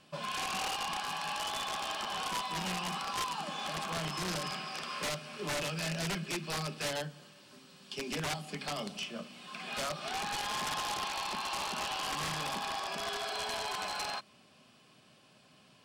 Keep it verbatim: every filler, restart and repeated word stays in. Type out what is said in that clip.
That's why I do it. Yep. Well, and other people out there can get off the couch. Yep. Yep.